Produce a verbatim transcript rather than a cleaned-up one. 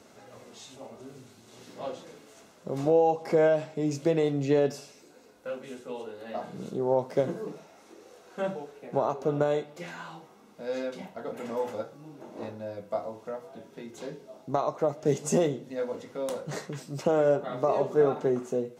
And Walker, he's been injured. Don't be recording, eh? You Walker. What happened, mate? Um, I got done over in uh, Battlecraft P T. Battlecraft P T? Yeah, what do you call it? uh, Battlefield P T.